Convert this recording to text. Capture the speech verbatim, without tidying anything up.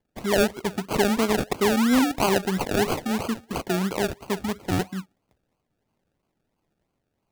vielleicht effizientere Prämien, allerdings ausschließlich bestehend aus Prognosen.